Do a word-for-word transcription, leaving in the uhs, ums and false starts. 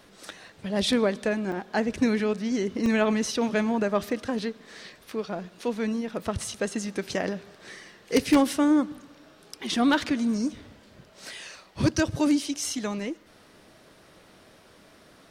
Voilà, Joe Walton avec nous aujourd'hui et nous le remercions vraiment d'avoir fait le trajet pour, pour venir participer à ces Utopiales. Et puis enfin, Jean-Marc Ligny, auteur prolifique s'il en est,